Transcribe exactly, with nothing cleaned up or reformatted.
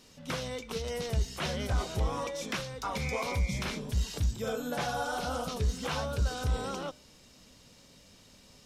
Yeah, yeah, yeah. And I want you, I want you. Your love is your love.